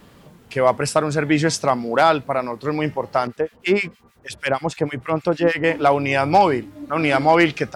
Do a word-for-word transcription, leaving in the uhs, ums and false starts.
que va a prestar un servicio extramural, para nosotros es muy importante, y esperamos que muy pronto llegue la unidad móvil, una unidad móvil que